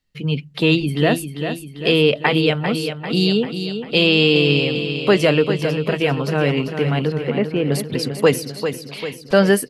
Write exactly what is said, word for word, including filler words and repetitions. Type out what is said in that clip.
definir qué islas, qué islas eh, haríamos y, y eh, pues ya luego entonces entraríamos a ver el tema de los niveles y de los presupuestos. Entonces,